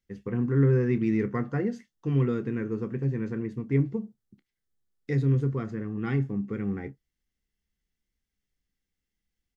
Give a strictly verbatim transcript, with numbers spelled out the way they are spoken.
Es, por ejemplo, lo de dividir pantallas, como lo de tener dos aplicaciones al mismo tiempo. Eso no se puede hacer en un iPhone, pero en un iPad.